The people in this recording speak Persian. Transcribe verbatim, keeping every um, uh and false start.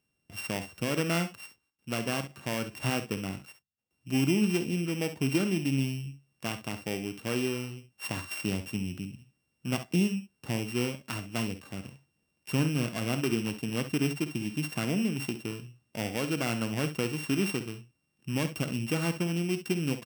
ساختار مغز و در کارکرد مغز. بروز این رو ما کجا می‌بینیم؟ در تفاوت‌های شخصیتی می‌بینیم و این تازه اول کاره، چون آدم بدون کنیات که رشته فیزیکیش تمام نمیشه که آغاز برنامه‌های تازه شروع شده. ما تا اینجا حرفمون این بود که